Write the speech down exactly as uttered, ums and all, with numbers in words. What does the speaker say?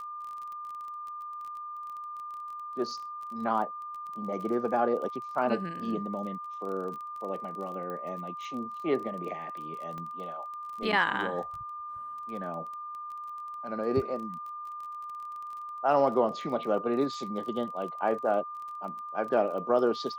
just not be negative about it. Like, just trying to mm-hmm. be in the moment for, for like my brother, and like she she is gonna be happy, and you know, yeah, feel, you know, I don't know, it, and I don't want to go on too much about it, but it is significant. Like I've got, um, I've got a brother, a sister,